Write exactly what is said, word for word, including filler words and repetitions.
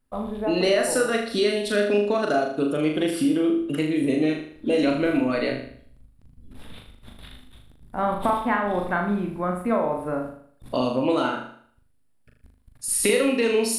Vamos viver a Nessa propósito. daqui a gente vai concordar, porque eu também prefiro reviver minha melhor memória. Ah, qual que é a outra, amigo? Ansiosa. Ó, vamos lá. Ser um denunciante